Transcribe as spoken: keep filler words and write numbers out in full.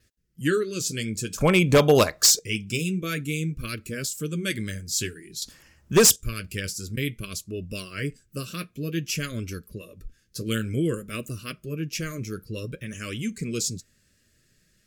You're listening to twenty X X, a game-by-game podcast for the Mega Man series. This podcast is made possible by the Hot Blooded Challenger Club. To learn more about the Hot Blooded Challenger Club and how you can listen